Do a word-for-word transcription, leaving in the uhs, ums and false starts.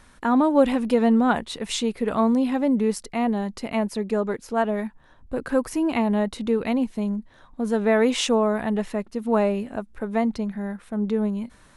Alma would have given much if she could only have induced Anna to answer Gilbert's letter, but coaxing Anna to do anything was a very sure and effective way of preventing her from doing it.